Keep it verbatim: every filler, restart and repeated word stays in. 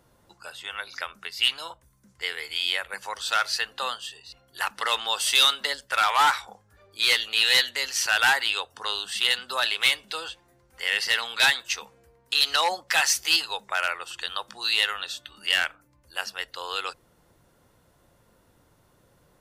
Educación al campesino debería reforzarse entonces. La promoción del trabajo y el nivel del salario produciendo alimentos debe ser un gancho y no un castigo para los que no pudieron estudiar. Las metodologías